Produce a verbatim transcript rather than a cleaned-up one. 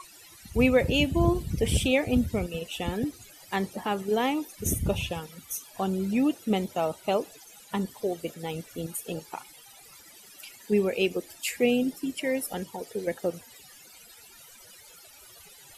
We were able to share information and to have live discussions on youth mental health and COVID nineteen's impact. We were able to train teachers on how to recognize